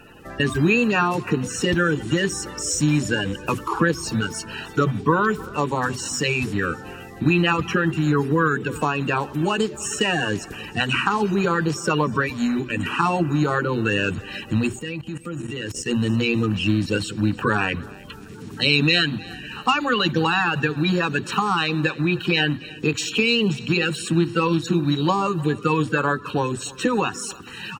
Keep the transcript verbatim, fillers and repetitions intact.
As we now consider this season of Christmas, the birth of our Savior, we now turn to your word to find out what it says and how we are to celebrate you and how we are to live. And we thank you for this. In the name of Jesus, we pray. Amen. I'm really glad that we have a time that we can exchange gifts with those who we love, with those that are close to us.